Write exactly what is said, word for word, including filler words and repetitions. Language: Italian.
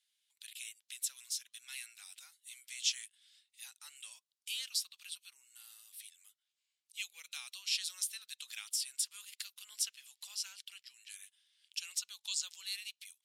perché pensavo non sarebbe mai andata e invece andò e ero stato preso per un uh, film. Io ho guardato, ho sceso una stella, ho detto grazie, non sapevo, che, non sapevo cosa altro aggiungere, cioè non sapevo cosa volere di più.